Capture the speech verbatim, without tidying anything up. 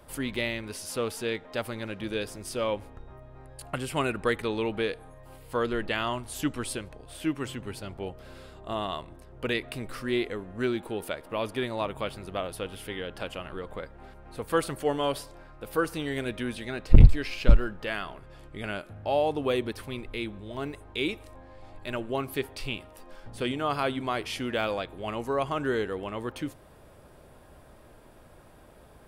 free game. This is so sick. Definitely going to do this. And so I just wanted to break it a little bit further down. Super simple, super, super simple. Um, but it can create a really cool effect. But I was getting a lot of questions about it, so I just figured I'd touch on it real quick. So first and foremost, the first thing you're going to do is you're going to take your shutter down. You're going to all the way between a one eighth and a one fifteenth. So you know how you might shoot at like one over one hundred or one over two.